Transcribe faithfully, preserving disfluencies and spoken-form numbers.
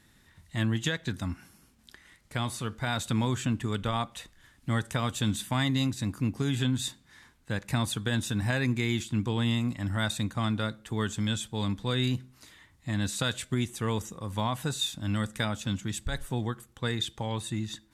and rejected them. Councillor passed a motion to adopt North Cowichan's findings and conclusions that Councillor Benson had engaged in bullying and harassing conduct towards a municipal employee, and as such breathed her oath of office and North Cowichan's respectful workplace policies